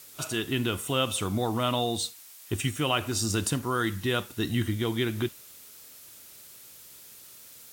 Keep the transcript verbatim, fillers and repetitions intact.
it into flips or more rentals. If you feel like this is a temporary dip that you could go get a good